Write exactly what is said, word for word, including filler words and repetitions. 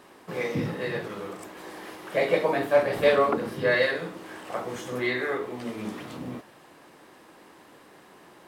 Eh, eh, que hay que comenzar de cero, decía él, a construir un,